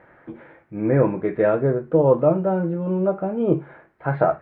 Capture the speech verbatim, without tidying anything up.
目を向けてあげると、だんだん自分の中に他者